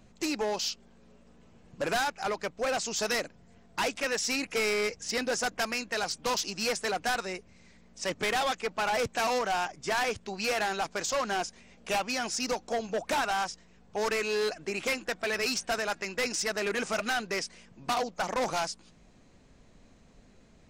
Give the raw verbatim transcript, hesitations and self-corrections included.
activos, ¿verdad?, a lo que pueda suceder. Hay que decir que siendo exactamente las dos y diez de la tarde, se esperaba que para esta hora ya estuvieran las personas que habían sido convocadas por el dirigente peledeísta de la tendencia de Leonel Fernández, Bauta Rojas,